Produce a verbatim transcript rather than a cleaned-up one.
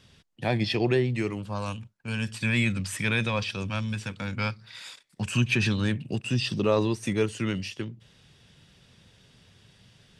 Ya geçe oraya gidiyorum falan. Böyle tribe girdim. Sigaraya da başladım. Ben mesela kanka otuz üç yaşındayım. otuz üç yıldır ağzıma sigara sürmemiştim.